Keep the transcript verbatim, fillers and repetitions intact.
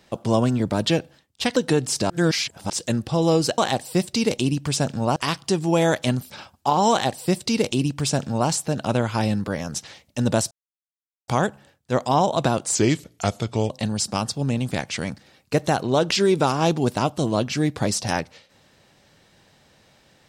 Blowing your budget? Check the good stuff. And Polos at fifty to eighty percent less. Activewear and all at fifty to eighty percent less than other high-end brands. And the best part? They're all about safe, ethical, and responsible manufacturing. Get that luxury vibe without the luxury price tag.